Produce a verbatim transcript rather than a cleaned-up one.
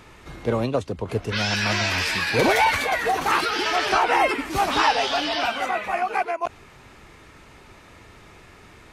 Pero venga, ¿usted por qué tiene las manos así?